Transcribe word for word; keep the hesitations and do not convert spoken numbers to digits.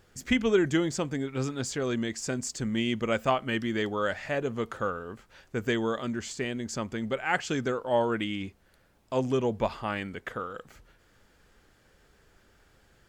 These people that are doing something that doesn't necessarily make sense to me, but I thought maybe they were ahead of a curve, that they were understanding something, but actually they're already a little behind the curve.